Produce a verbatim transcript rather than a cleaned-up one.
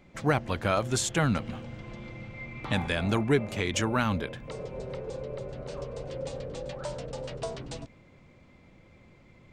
replica of the sternum, and then the rib cage around it.